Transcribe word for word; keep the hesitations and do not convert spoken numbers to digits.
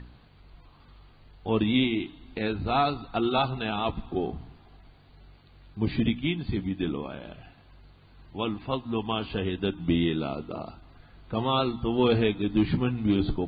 और ये एजाज अल्लाह ने आपको मुशरिकीन से भी दिलवाया है। वल फज़्लु मा शहिदत बिही अल-आदा, कमाल तो वो है कि दुश्मन भी उसको